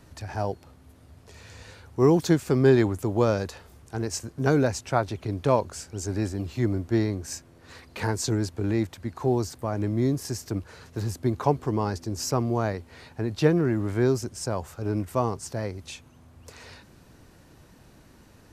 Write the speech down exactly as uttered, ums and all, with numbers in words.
to help. We're all too familiar with the word, and it's no less tragic in dogs as it is in human beings. Cancer is believed to be caused by an immune system that has been compromised in some way, and it generally reveals itself at an advanced age.